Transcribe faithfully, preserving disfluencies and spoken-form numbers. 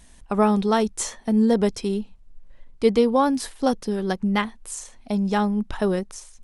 Around light and liberty did they once flutter like gnats and young poets,